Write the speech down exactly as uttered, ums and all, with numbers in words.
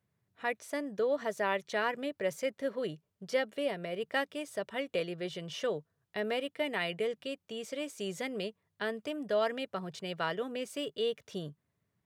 Hudson दो हजार चार में प्रसिद्ध हुई जब वे अमेरिका के सफल टेलीविशन शो, अमेरिकन आइडल के तीसरे सीज़न में अंतिम दौर में पहुँचने वालों में से एक थीं।